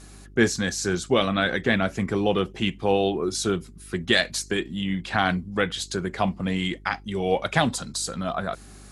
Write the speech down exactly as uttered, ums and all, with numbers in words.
business as well. And I, again, I think a lot of people sort of forget that you can register the company at your accountant. And I,